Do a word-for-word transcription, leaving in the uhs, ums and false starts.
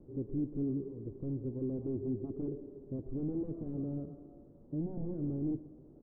The people, the friends of Allah, those who zikr, that when Allah Ta'ala, any ni'mah,